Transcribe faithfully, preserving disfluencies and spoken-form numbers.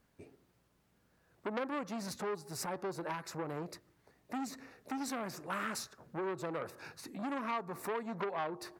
Remember what Jesus told his disciples in Acts one eight? These, these are his last words on earth. So you know how before you go out,